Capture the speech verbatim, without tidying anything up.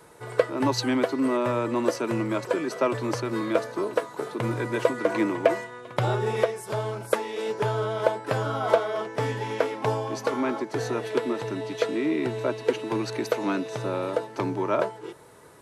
Носим името на едно населено място или старото населено място, което е днешно Драгиново. Инструментите са абсолютно автентични и това е типично български инструмент тамбура.